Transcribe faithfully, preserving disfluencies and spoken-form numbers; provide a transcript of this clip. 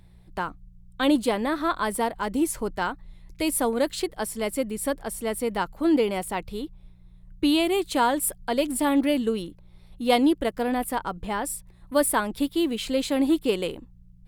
आणि ज्यांना हा आजार आधीच होता ते संरक्षित असल्याचे दिसत असल्याचे दाखवून देण्यासाठी पिएरे चार्ल्स अलेक्झांड्रे लुई यांनी प्रकरणाचा अभ्यास व सांख्यिकी विश्लेषणही केले.